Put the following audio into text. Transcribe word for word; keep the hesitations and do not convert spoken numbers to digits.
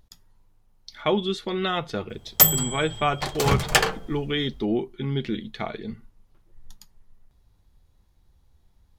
Hauses von Nazareth im Wallfahrtsort Loreto in Mittelitalien.